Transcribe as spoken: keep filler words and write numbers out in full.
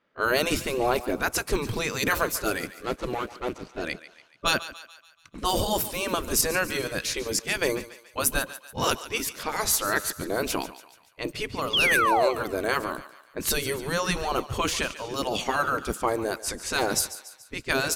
or anything like that. That's a completely different study. That's a more expensive study. But the whole theme of this interview that she was giving was that, look, these costs are exponential, and people are living longer than ever. And so you really want to push it a little harder to find that success, because